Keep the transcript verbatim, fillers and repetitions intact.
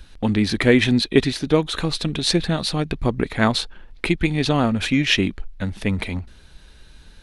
On these occasions, it is the dog's custom to sit outside the public house, keeping his eye on a few sheep and thinking.